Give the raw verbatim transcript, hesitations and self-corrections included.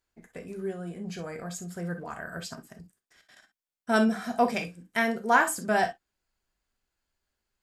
that you really enjoy, or some flavored water or something. Um, okay, and last but